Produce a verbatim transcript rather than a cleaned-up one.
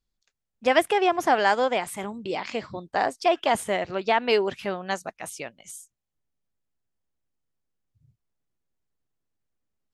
Ya ves que habíamos hablado de hacer un viaje juntas, ya hay que hacerlo, ya me urge unas vacaciones.